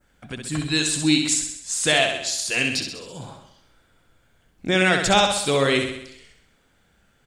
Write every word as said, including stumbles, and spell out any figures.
But to this week's Savage Sentinel. Then in our top story,